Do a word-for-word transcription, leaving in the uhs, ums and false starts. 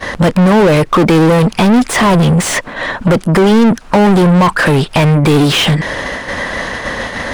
but nowhere could they learn any tidings, but gleaned only mockery and derision.